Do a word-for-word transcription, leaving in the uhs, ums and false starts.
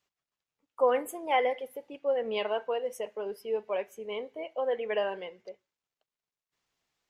Cohen señala que este tipo de mierda puede ser producido por accidente o deliberadamente.